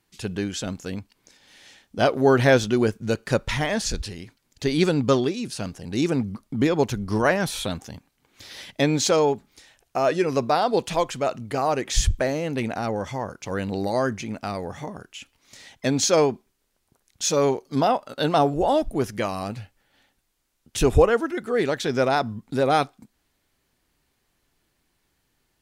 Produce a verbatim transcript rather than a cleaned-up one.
to do something. That word has to do with the capacity to even believe something, to even be able to grasp something. And so, uh, you know, the Bible talks about God expanding our hearts or enlarging our hearts. And so, so my in my walk with God, to whatever degree, like I say, that I that I